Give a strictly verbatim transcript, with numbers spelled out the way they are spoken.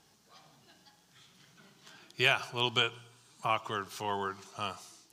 Yeah, a little bit awkward forward, huh?